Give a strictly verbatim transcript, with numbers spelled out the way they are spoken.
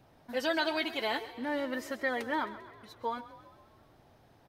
Is there another way to get in? No, you have to sit there like them. Just pull in.